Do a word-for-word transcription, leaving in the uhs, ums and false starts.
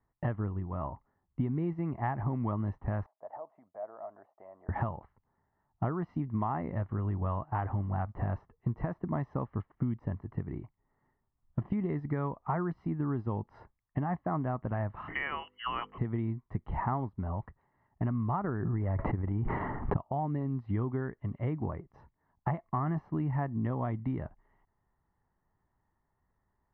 Everlywell, the amazing at-home wellness test that helps you better understand your health. I received my Everlywell at-home lab test and tested myself for food sensitivity. A few days ago, I received the results, and I found out that I have high reactivity to cow's milk and a moderate reactivity to almonds, yogurt, and egg whites. I honestly had no idea.